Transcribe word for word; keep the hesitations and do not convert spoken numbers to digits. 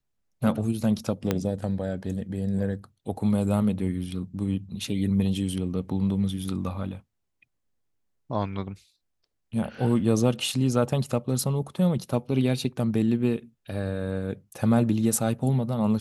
Ya, o yüzden kitapları zaten bayağı beğeni- beğenilerek okunmaya devam ediyor yüzyıl. Bu şey yirmi birinci yüzyılda, bulunduğumuz yüzyılda hala. Anladım. Ya o yazar kişiliği zaten kitapları sana okutuyor ama kitapları gerçekten belli bir eee, temel bilgiye sahip olmadan